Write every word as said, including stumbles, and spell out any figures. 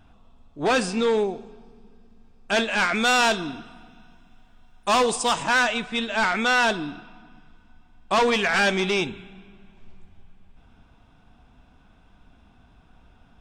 وزن الأعمال أو صحائف الأعمال أو العاملين.